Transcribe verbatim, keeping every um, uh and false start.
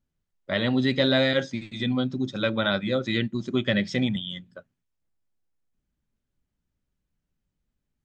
पहले मुझे क्या लगा यार, सीजन वन तो कुछ अलग बना दिया और सीजन टू से कोई कनेक्शन ही नहीं है इनका।